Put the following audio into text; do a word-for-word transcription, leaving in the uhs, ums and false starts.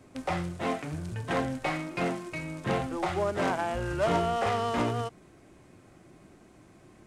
The one I love.